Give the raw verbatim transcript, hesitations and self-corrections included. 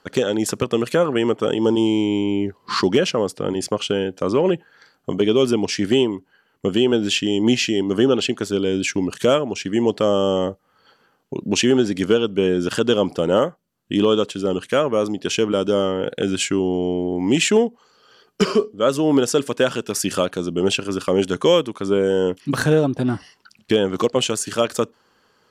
כן, אני אספר את המחקר, ואם אתה, אם אני שוגע שם, אז אני אשמח שתעזור לי. אבל בגדול זה מושיבים, מביאים איזושהי מישהי, מביאים אנשים כזה לאיזשהו מחקר, מושיבים אותה, מושיבים איזו גברת באיזה חדר המתנה, היא לא יודעת שזה המחקר, ואז מתיישב לידה איזשהו מישהו, ואז הוא מנסה לפתח את השיחה כזה, במשך איזה חמש דקות, הוא כזה... בחדר המתנה. כן, וכל פעם שהשיחה קצת